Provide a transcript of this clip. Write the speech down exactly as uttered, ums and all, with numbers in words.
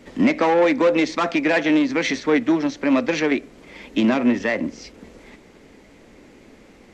Neka u ovoj godini svaki građanin izvrši svoju dužnost prema državi i narodnoj zajednici.